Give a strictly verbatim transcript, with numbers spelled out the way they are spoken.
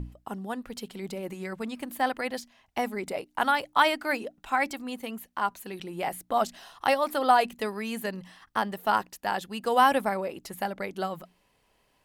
on one particular day of the year when you can celebrate it every day. And I, I agree. Part of me thinks absolutely yes. But I also like the reason and the fact that we go out of our way to celebrate love